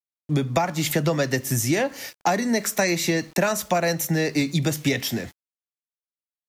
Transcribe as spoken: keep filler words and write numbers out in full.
bardziej świadome decyzje, a rynek staje się transparentny i bezpieczny.